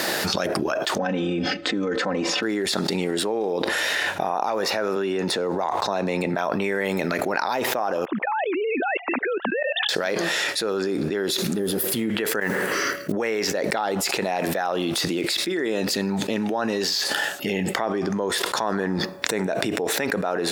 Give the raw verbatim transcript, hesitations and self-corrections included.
like what, twenty-two or twenty-three or something years old, uh, I was heavily into rock climbing and mountaineering. And like when I thought of right? So the, there's there's a few different ways that guides can add value to the experience, and and one is, and probably the most common thing that people think about is